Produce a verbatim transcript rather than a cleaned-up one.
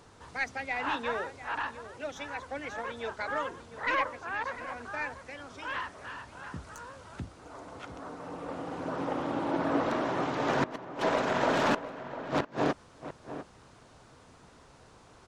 Basta ya, niño. No sigas con eso, niño cabrón. Mira que si vas a levantar, que no sigas.